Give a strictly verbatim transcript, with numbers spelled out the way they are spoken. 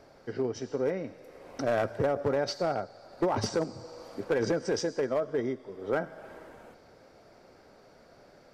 Peugeot Citroën, é, até por esta doação de trezentos e sessenta e nove veículos, né?